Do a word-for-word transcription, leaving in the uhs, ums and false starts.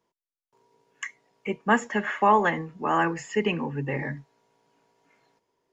It must have fallen while I was sitting over there.